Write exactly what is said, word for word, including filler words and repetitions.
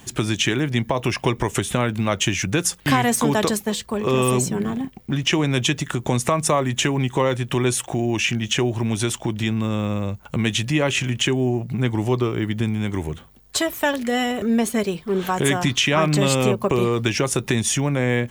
doisprezece elevi din patru școli profesionale din acest județ. Care sunt Căută, aceste școli profesionale? Uh, Liceul Energetic Constanța, Liceul Nicolae Titulescu și Liceul Hurmuzescu din uh, Megidia și Liceul Negru Vodă, evident, din Negru Vodă. Ce fel de meserii învață electrician acești copii? De joasă tensiune,